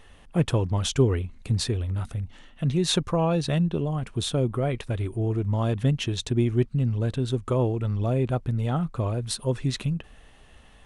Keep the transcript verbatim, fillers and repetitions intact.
I told my story, concealing nothing, and his surprise and delight was so great that he ordered my adventures to be written in letters of gold and laid up in the archives of his kingdom.